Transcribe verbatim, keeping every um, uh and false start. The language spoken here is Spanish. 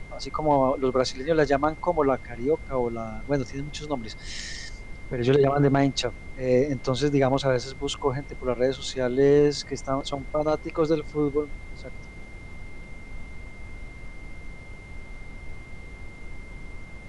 así como los brasileños la llaman como la carioca o la, bueno, tiene muchos nombres, pero ellos le llaman de Mancha. Eh, entonces, digamos, a veces busco gente por las redes sociales que están, son fanáticos del fútbol. Exacto.